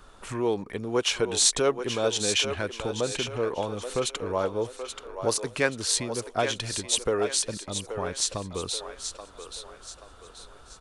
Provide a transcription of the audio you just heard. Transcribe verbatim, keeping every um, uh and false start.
room in which her disturbed imagination had tormented her on her first arrival was again the scene of agitated spirits and unquiet slumbers.